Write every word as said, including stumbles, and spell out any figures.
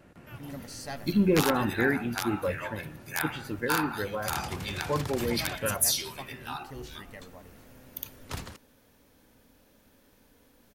Number seven. You can get around very easily by train, which is a very relaxing and portable way to travel. That's fucking kill streak, everybody.